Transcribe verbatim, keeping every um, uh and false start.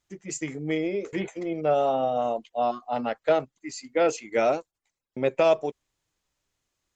αυτή τη στιγμή δείχνει να ανακάμπτει σιγά σιγά μετά από